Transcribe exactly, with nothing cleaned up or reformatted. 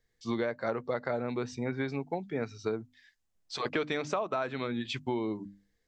Esse lugar é caro pra caramba, assim, às vezes não compensa, sabe? Só que eu tenho saudade, mano, de, tipo,